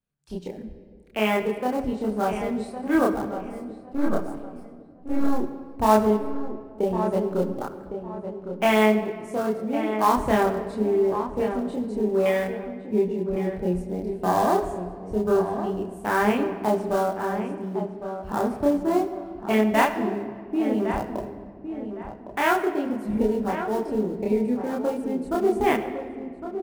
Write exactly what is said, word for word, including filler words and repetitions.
teacher. And it's going to teach us lessons through abundance, through abundance, through positive things and good luck. And so it's really awesome to pay attention to where your Jupiter placement falls, so both the sign as well as the house placement, and that can be really helpful. I also think it's really helpful to look at your Jupiter placement to understand